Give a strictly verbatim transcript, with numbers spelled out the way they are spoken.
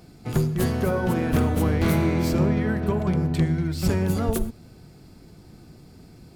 You're going away, so you're going to say no.